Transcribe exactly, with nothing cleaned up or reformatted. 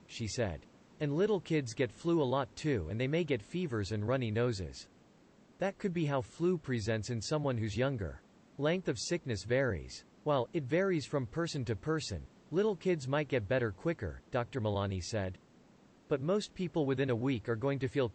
she said. And little kids get flu a lot too, and they may get fevers and runny noses. That could be how flu presents in someone who's younger. Length of sickness varies. While it varies from person to person, little kids might get better quicker, Doctor Milani said. But most people within a week are going to feel